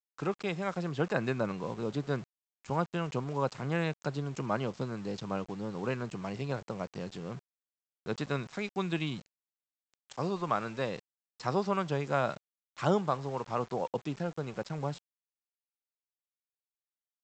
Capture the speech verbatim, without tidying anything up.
그렇게 생각하시면 절대 안 된다는 거. 어쨌든 종합전형 전문가가 작년에까지는 좀 많이 없었는데 저 말고는 올해는 좀 많이 생겨났던 것 같아요 지금. 어쨌든 사기꾼들이 자소서도 많은데 자소서는 저희가 다음 방송으로 바로 또 업데이트 할 거니까 참고하시고